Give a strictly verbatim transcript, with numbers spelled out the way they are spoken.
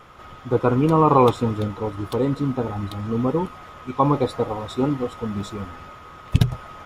Determina les relacions entre els diferents integrants del número i com aquestes relacions els condicionen.